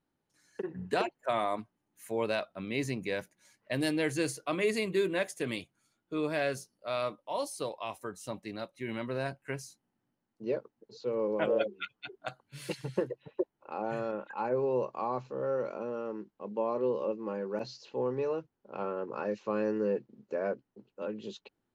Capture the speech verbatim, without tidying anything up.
dot com for that amazing gift. And then there's this amazing dude next to me who has uh, also offered something up. Do you remember that, Chris? Yep. So um, uh, I will offer um, a bottle of my Rest formula. Um, I find that that uh, just